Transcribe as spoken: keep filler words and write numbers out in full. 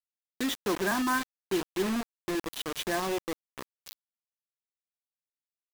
Us programma is jûn oer sosjale wurkplaats.